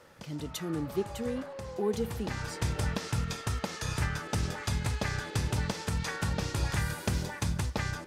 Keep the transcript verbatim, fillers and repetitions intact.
can determine victory or defeat.